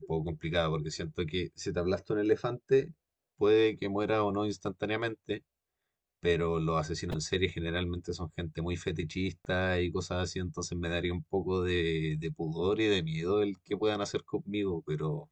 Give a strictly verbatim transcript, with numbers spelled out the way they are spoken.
un poco complicada porque siento que si te aplasta un elefante, puede que muera o no instantáneamente, pero los asesinos en serie generalmente son gente muy fetichista y cosas así, entonces me daría un poco de, de pudor y de miedo el que puedan hacer conmigo, pero